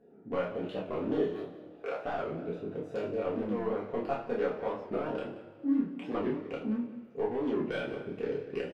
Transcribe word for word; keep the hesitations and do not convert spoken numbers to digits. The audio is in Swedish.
börjat en köpa en ny affär och dessutom sälja. Och då kontaktade jag konstnären mm. som hade gjort den. Mm. Och hon gjorde den och skickade ut igen.